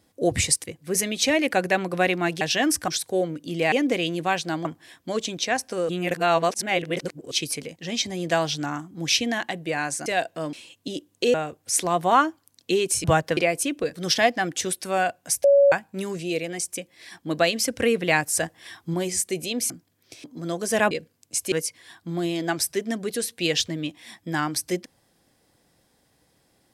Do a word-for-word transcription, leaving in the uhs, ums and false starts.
обществе. Вы замечали, когда мы говорим о женском, мужском или о гендере, неважно, мы очень часто учители. Женщина не должна, мужчина обязан. И эти слова, эти стереотипы внушают нам чувство стыда, неуверенности. Мы боимся проявляться, мы стыдимся много зарабатывать, мы, нам стыдно быть успешными, нам стыдно